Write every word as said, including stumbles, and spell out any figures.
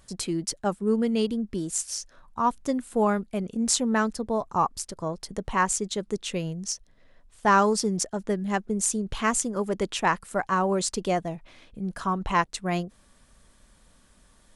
multitudes of ruminating beasts often form an insurmountable obstacle to the passage of the trains. Thousands of them have been seen passing over the track for hours together in compact ranks.